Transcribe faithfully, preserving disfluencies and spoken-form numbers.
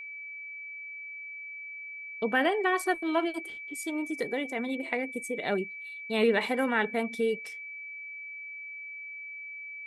وبعدين العسل الابيض تحسي ان انتي تقدري تعملي بيه حاجات كتير قوي. يعني بيبقى حلو مع البان كيك.